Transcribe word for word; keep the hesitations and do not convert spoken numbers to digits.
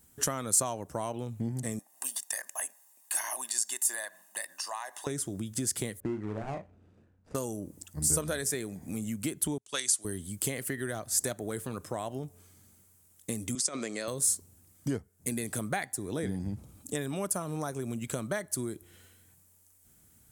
trying to solve a problem, mm-hmm. and we get that, like, God, we just get to that, that dry place where we just can't figure it out. So sometimes they say when you get to a place where you can't figure it out, step away from the problem and do something else. Yeah. And then come back to it later. Mm-hmm. And then more time than likely when you come back to it,